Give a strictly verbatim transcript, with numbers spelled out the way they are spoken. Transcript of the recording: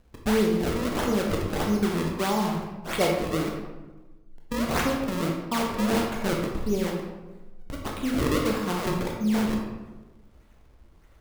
You appear exceedingly wrong, said he. You certainly ought not to appear. You should have come with me.